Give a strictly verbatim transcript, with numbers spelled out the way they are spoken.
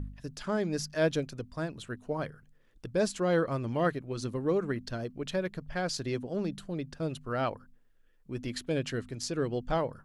At the time this adjunct to the plant was required, the best dryer on the market was of a rotary type which had a capacity of only twenty tons per hour, with the expenditure of considerable power.